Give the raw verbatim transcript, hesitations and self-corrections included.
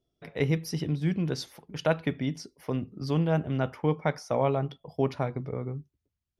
erhebt sich im Süden des Stadtgebiets von Sundern im Naturpark Sauerland-Rothaargebirge.